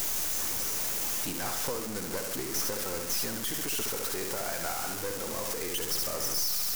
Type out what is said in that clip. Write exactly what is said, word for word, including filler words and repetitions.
Die nachfolgenden Weblinks referenzieren typische Vertreter einer Anwendung auf Ajax-Basis.